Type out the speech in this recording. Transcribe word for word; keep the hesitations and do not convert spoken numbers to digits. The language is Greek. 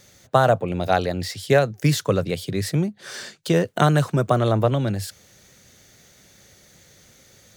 Πάρα πολύ μεγάλη ανησυχία, δύσκολα διαχειρίσιμη και αν έχουμε επαναλαμβανόμενες